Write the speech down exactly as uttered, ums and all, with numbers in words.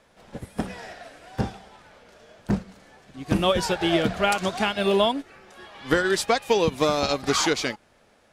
You can notice that the uh, crowd not counting along. Very respectful of, uh, of the shushing.